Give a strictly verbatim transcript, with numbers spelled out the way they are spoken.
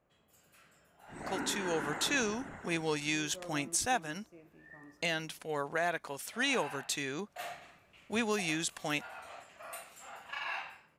Equal two over two, we will use zero point seven, and for radical three over two, we will use zero point